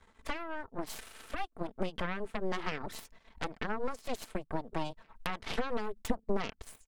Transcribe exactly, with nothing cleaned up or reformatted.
Farah was frequently gone from the house, and almost as frequently Aunt Hannah took naps.